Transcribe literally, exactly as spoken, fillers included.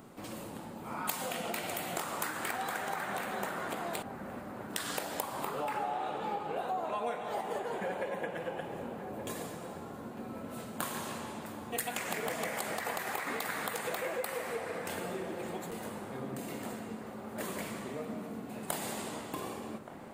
Long ơi.